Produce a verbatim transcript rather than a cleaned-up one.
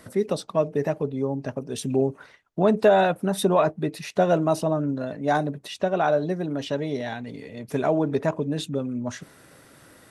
في تاسكات بتاخد يوم، تاخد اسبوع، وانت في نفس الوقت بتشتغل مثلا، يعني بتشتغل على الليفل مشاريع، يعني في الاول بتاخد نسبة من المشروع